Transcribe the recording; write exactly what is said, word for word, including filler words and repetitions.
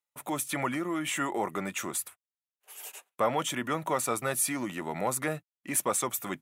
стимулирующую органы чувств. Помочь ребенку осознать силу его мозга и способствовать